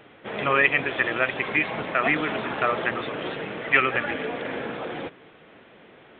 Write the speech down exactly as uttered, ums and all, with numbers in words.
No dejen de celebrar que Cristo está vivo y resucitado entre nosotros. Dios los bendiga.